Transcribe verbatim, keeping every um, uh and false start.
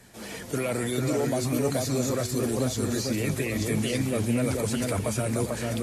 Pero la reunión duró más o menos casi dos horas, duró con el señor presidente, entendiendo al final las cosas que están pasando.